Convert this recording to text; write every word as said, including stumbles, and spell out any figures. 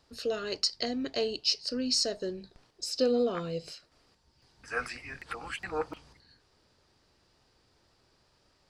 Flight M H thirty-seven, still alive.